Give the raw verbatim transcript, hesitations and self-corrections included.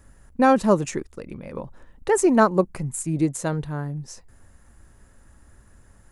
Now tell the truth, Lady Mabel. Does he not look conceited sometimes?"